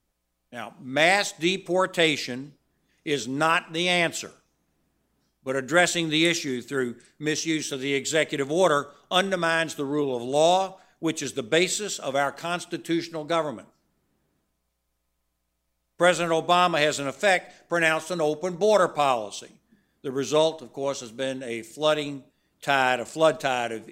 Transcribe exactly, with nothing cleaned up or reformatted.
Now, mass deportation is not the answer, but addressing the issue through misuse of the executive order undermines the rule of law, which is the basis of our constitutional government. President Obama has, in effect, pronounced an open border policy. The result, of course, has been a flooding tide, a flood tide of